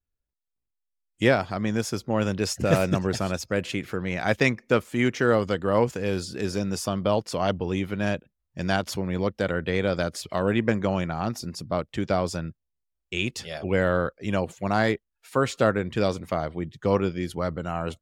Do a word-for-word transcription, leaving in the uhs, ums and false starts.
Yeah, I mean, this is more than just uh, numbers on a spreadsheet for me. I think the future of the growth is is in the Sun Belt, so I believe in it. And that's when we looked at our data, that's already been going on since about two thousand eight, yeah. where, you know, when I first started in two thousand five, we'd go to these webinars,